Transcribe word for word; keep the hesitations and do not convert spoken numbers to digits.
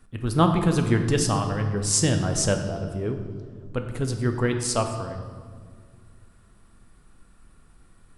It was not because of your dishonor and your sin I said that of you, but because of your great suffering.